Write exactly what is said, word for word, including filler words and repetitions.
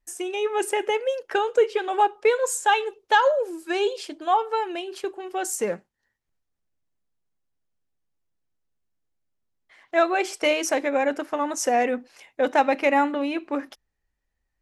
Sim, aí você até me encanta de novo a pensar em talvez novamente com você. Eu gostei, só que agora eu tô falando sério. Eu tava querendo ir porque